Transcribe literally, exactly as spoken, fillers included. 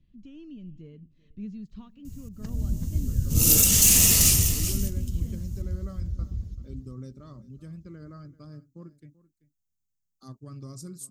Damien did because he was talking to a girl on Tinder. Mucha gente le ve la ventaja, el doble trabajo. Mucha gente le ve la ventaja es porque a cuando hace el